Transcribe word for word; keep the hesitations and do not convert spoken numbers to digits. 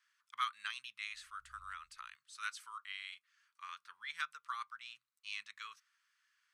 about ninety days for a turnaround time. So that's for a uh, to rehab the property and to go